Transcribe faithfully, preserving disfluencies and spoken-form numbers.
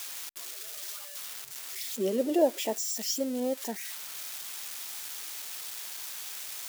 Я люблю общаться со всеми это